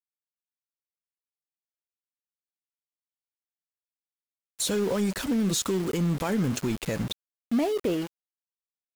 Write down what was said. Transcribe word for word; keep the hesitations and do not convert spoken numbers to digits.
So are you coming on the school environment weekend? Maybe.